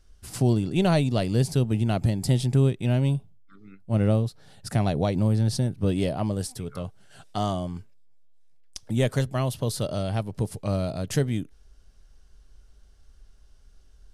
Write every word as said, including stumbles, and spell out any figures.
fully. You know how you like listen to it, but you're not paying attention to it. You know what I mean? Mm-hmm. One of those. It's kind of like white noise in a sense, but yeah, I'm gonna listen to it though. Um, yeah, Chris Brown was supposed to uh, have a, uh, a tribute